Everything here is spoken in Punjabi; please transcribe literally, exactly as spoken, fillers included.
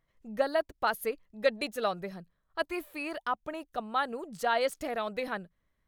ਗ਼ਲਤ ਪਾਸੇ ਗੱਡੀ ਚੱਲਾਉਂਦੇ ਹਨ ਅਤੇ ਫਿਰ ਆਪਣੇ ਕੰਮਾਂ ਨੂੰ ਜਾਇਜ਼ ਠਹਿਰਾਉਂਦੇ ਹਨ।